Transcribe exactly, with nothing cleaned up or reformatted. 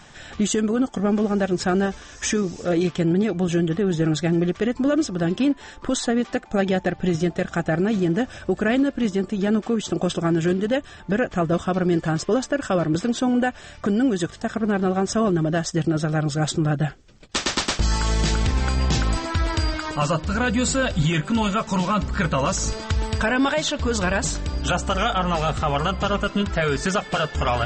Дүйсенбі күні құрбан болғандардың саны үшеу екен. Міне бұл жөнінде де өздеріңізге әңгімелеп беретін боламыз. Бұдан кейін постсоветтік плагиатор президенттер қатарына енді Украина президенті Януковичтің қосылғаны жөнінде де бір талдау хабармен таныс боласыздар. Хабарымыздың соңында күннің өзекті тақырыбына арналған сауалнамада сіздердің назарларыңызға ұсынылады. Азаттық радиосы еркін ойға құрылған пікірталас, қарама-қайшы көзқарас, жастарға арналған хабарлар тарататын тәуелсіз ақпарат құралы.